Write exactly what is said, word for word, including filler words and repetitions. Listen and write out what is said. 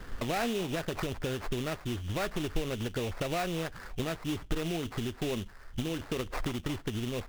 Я хотел сказать, что у нас есть два телефона для голосования. У нас есть прямой телефон ноль сорок четыре триста девяносто